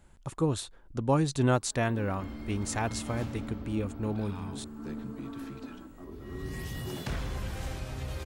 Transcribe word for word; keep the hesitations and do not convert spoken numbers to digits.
Of course, the boys do not stand around, being satisfied they could be of no more use. They can be defeated.